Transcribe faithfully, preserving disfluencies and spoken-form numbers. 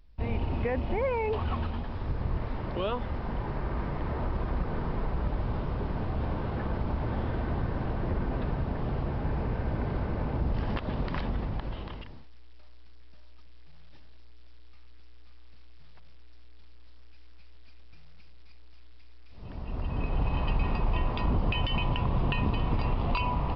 Good thing. Well,